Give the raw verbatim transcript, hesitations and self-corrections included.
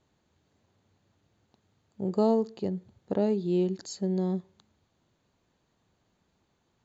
галкин про ельцина